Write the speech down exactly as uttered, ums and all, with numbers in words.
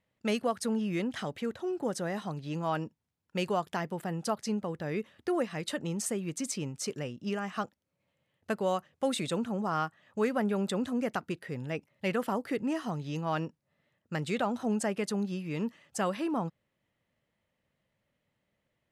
美國眾議院投票通過咗一項議案，美國大部分作戰部隊都會喺出年四月之前撤離伊拉克。不過，布殊總統話會運用總統嘅特別權力嚟到否決呢一項議案。民主黨控制嘅眾議院就希望